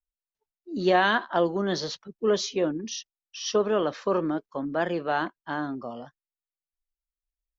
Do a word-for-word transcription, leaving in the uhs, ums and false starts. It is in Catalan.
Hi ha algunes especulacions sobre la forma com va arribar a Angola.